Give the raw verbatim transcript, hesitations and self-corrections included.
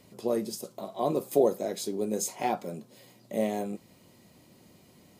Play just on the fourth, actually, when this happened. And